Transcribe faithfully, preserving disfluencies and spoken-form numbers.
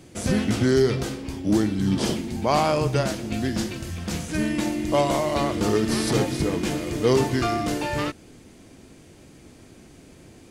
See, dear, when you smiled at me, I heard such a melody.